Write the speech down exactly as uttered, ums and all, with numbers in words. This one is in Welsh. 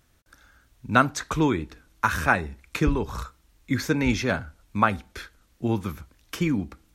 Nantclwyd, achau, culhwch, ewthanasia, maip, wddf, ciwb.